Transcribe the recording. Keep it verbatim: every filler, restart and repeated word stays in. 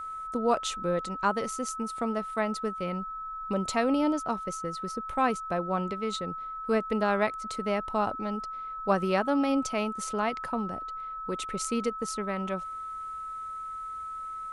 the watchword and other assistance from their friends within, Montoni and his officers were surprised by one division, who had been directed to their apartment, while the other maintained the slight combat which preceded the surrender of